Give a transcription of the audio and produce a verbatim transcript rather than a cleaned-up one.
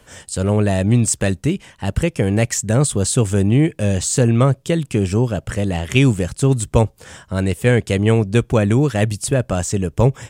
Selon la municipalité, après qu'un accident soit survenu euh, seulement quelques jours après la réouverture du pont. En effet, un camion de poids lourd habitué à passer le pont